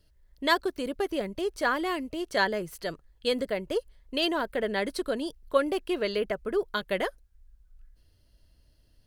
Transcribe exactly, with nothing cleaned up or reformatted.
నాకు తిరుపతి అంటే చాలా అంటే చాలా ఇష్టం. ఎందుకంటే, నేను అక్కడ నడుచుకొని కొండెక్కి వెళ్ళేటప్పుడు అక్కడ